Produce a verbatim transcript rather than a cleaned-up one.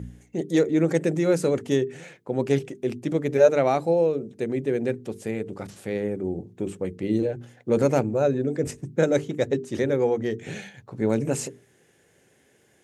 Yo, yo nunca he entendido eso porque como que el, que- el tipo que te da trabajo te permite vender, no sé, tu café, tu, tu sopaipilla, lo tratas mal. Yo nunca he entendido la lógica del chileno como que, como que maldita sea.